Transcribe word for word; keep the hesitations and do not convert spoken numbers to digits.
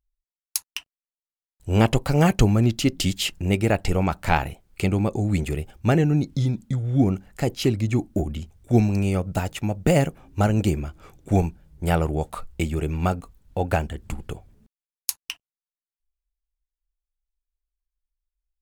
Ng'ato ka ng'ato manitie tich nigi ratiro makare kendo ma owinjore maneno ni in iwuon kaachiel gi jo odi kuom ng'iyo dhach maber mar ngima kuom nyalruok e yore mag oganda duto.